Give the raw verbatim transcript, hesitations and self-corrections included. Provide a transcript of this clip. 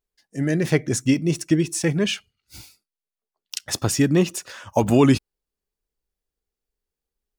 Im Endeffekt, es geht nichts gewichtstechnisch. Es passiert nichts, obwohl ich